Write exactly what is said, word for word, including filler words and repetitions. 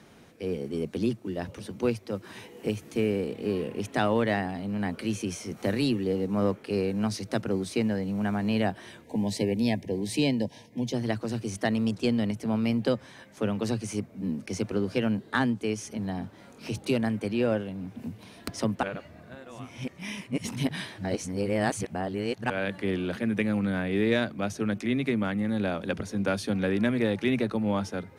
eh, de, de películas, por supuesto, este, eh, está ahora en una crisis terrible, de modo que no se está produciendo de ninguna manera como se venía produciendo. Muchas de las cosas que se están emitiendo en este momento fueron cosas que se, que se produjeron antes, en la gestión anterior, en, son para... Para que la gente tenga una idea, va a ser una clínica y mañana la, la presentación. La dinámica de clínica, ¿cómo va a ser?